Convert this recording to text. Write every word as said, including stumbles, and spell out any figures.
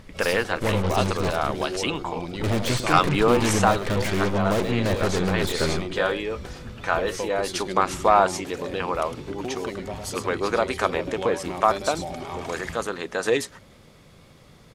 tres al P cuatro o al cinco. En cambio, el salto de la generación que ha habido cada vez se ha hecho más fácil, hemos mejorado mucho. Los juegos gráficamente pues impactan, como es el caso del G T A seis.